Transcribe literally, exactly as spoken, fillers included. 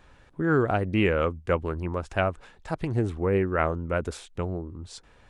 Queer idea of Dublin he must have, tapping his way round by the stones.